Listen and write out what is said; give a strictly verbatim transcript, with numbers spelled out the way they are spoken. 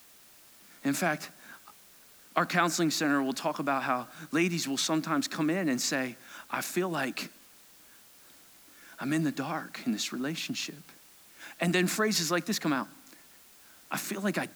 In fact, our counseling center will talk about how ladies will sometimes come in and say, I feel like I'm in the dark in this relationship. And then phrases like this come out. I feel like I